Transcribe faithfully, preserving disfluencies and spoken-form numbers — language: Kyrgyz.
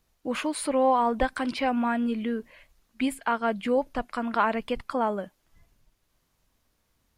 Ушул суроо алда канча маанилүү, биз ага жооп тапканга аракет кылалы.